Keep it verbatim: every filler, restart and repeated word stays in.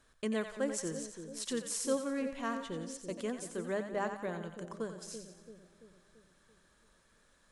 In their places stood silvery patches against the red background of the cliffs.